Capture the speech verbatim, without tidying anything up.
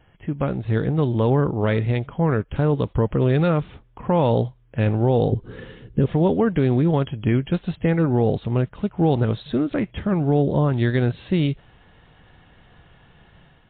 two buttons here in the lower right-hand corner, titled appropriately enough, Crawl and Roll. Now for what we're doing, we want to do just a standard roll. So I'm going to click Roll. Now as soon as I turn Roll on, you're going to see